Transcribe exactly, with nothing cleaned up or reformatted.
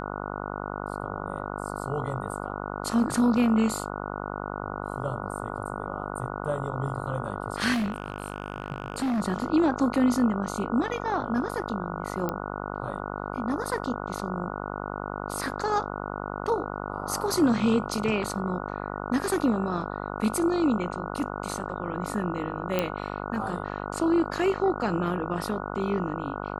しかもね、草原ですか。草原です。普段の生活では絶対にお目にかかれない景色。はい。そうなんですよ。私今東京に住んでますし、生まれが長崎なんですよ。はい。で長崎ってその坂と少しの平地で、その長崎もまあ別の意味でとギュッてしたところに住んでるので、なんかそういう開放感のある場所っていうのに